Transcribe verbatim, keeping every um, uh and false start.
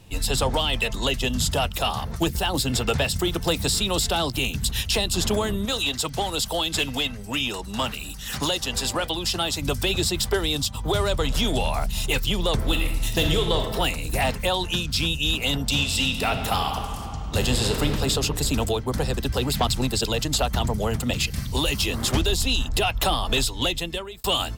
has arrived at Legends dot com with thousands of the best free-to-play casino-style games, chances to earn millions of bonus coins and win real money. Legends is revolutionizing the Vegas experience wherever you are. If you love winning, then you'll love playing at L E G E N D Z dot com. Legends is a free-to-play social casino. Void where prohibited. Play responsibly. Visit Legends dot com for more information. Legends with a Z dot com is legendary fun.